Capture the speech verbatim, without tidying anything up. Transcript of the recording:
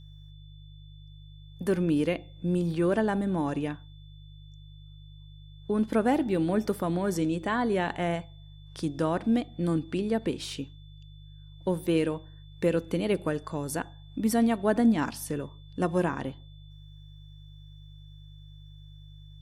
Dormire migliora la memoria. Un proverbio molto famoso in Italia è «Chi dorme non piglia pesci», ovvero per ottenere qualcosa bisogna guadagnarselo, lavorare.